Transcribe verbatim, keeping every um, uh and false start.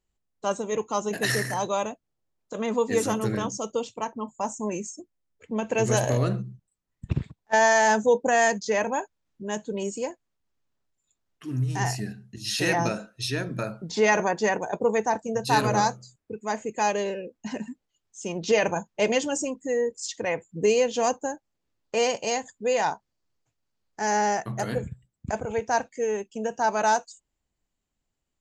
Estás a ver o caos em que a gente está agora? Também vou viajar Exatamente. no verão, só estou a esperar que não façam isso. Porque me atrasa... Vais para onde? Uh, vou para Djerba, na Tunísia. Tunísia? Uh, Djerba? Djerba? Djerba, Djerba. Aproveitar que ainda está barato, porque vai ficar... Uh... Sim, Djerba. É mesmo assim que, que se escreve. D J E R B A. Uh, okay. apro... Aproveitar que, que ainda está barato.